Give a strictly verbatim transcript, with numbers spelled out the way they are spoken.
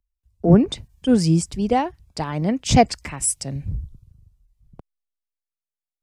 Und du siehst wieder deinen Chatkasten.